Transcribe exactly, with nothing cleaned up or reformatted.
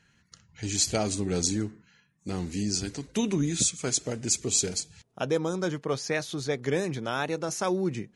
registrados no Brasil, na Anvisa. Então, tudo isso faz parte desse processo. A demanda de processos é grande na área da saúde.